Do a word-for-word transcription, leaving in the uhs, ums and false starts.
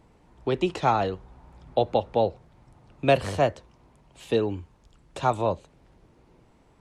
Wedi cael, o bobl, merched, ffilm, cafodd.